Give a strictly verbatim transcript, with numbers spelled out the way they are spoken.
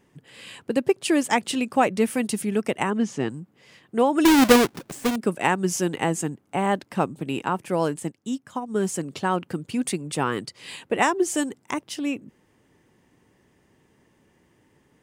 But the picture is actually quite different if you look at Amazon. Normally, you don't think of Amazon as an ad company. After all, it's an e-commerce and cloud computing giant. But Amazon actually